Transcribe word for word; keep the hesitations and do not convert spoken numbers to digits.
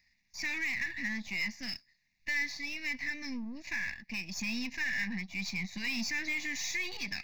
肖瑞安排的角色，但是因为他们无法给嫌疑犯安排剧情，所以肖金是失忆的。